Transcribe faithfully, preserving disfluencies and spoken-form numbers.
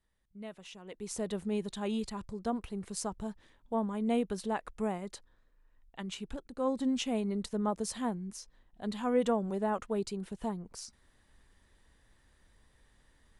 Never shall it be said of me that I eat apple dumpling for supper, while my neighbours lack bread." And she put the golden chain into the mother's hands, and hurried on without waiting for thanks.